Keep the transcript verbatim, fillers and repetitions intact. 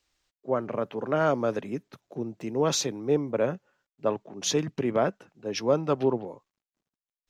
Quan retornà a Madrid continuà sent membre del consell privat de Joan de Borbó.